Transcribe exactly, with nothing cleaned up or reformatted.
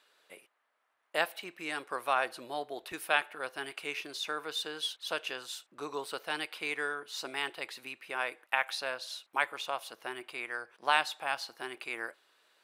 F T P M provides mobile two-factor authentication services such as Google's Authenticator, Symantec's V P I Access, Microsoft's Authenticator, LastPass Authenticator.